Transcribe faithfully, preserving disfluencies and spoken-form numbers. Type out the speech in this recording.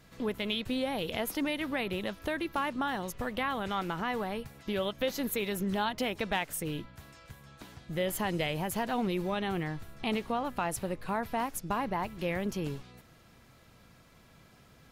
With an E P A estimated rating of thirty-five miles per gallon on the highway, fuel efficiency does not take a backseat. This Hyundai has had only one owner, and it qualifies for the Carfax buyback guarantee.